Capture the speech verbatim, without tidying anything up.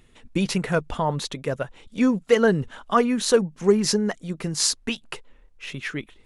beating her palms together. "You villain! Are you so brazen that you can speak?" she shrieked.